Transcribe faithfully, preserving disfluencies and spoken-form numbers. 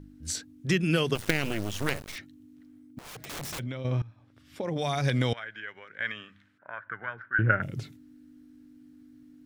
didn't know the family was rich. No, for a while I had no idea about any of the wealth we had.